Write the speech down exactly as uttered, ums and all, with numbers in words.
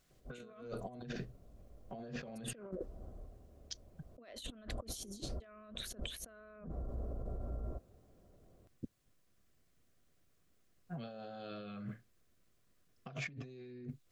Euh, en effet. En effet, en effet. Sur, ouais, sur notre quotidien, tout ça, tout ça. Euh... As-tu des